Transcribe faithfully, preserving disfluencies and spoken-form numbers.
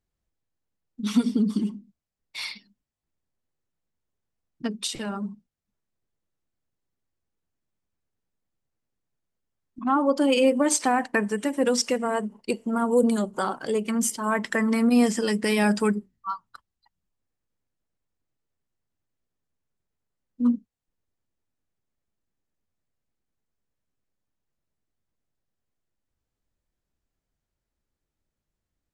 अच्छा। हाँ वो तो है, एक बार स्टार्ट कर देते फिर उसके बाद इतना वो नहीं होता, लेकिन स्टार्ट करने में ही ऐसा लगता है यार थोड़ी। हम्म।